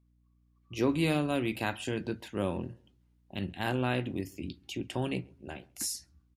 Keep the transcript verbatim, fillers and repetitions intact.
Jogaila recaptured the throne and allied with the Teutonic Knights.